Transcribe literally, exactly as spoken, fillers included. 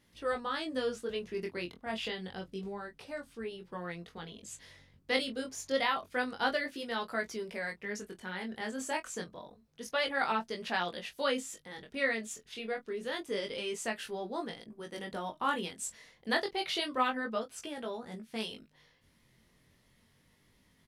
to remind those living through the Great Depression of the more carefree Roaring Twenties. Betty Boop stood out from other female cartoon characters at the time as a sex symbol. Despite her often childish voice and appearance, she represented a sexual woman with an adult audience, and that depiction brought her both scandal and fame.